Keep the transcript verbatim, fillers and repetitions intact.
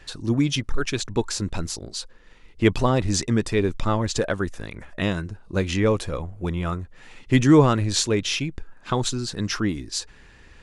Luigi purchased books and pencils. He applied his imitative powers to everything, and, like Giotto, when young, he drew on his slate sheep, houses, and trees.